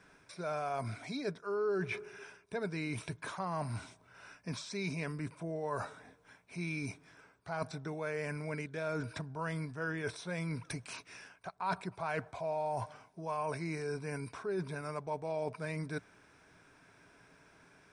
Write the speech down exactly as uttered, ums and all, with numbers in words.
Um, he had urged Timothy to come and see him before he passes away, and when he does, to bring various things to to occupy Paul while he is in prison, and above all things, to